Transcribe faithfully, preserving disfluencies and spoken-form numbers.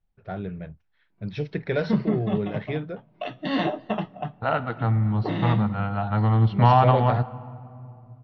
اتعلم منه. انت شفت الكلاسيكو الاخير ده؟ لا ده كان مسخرة، ده ده احنا كنا بنسمعه أنا مسخره ده. وواحد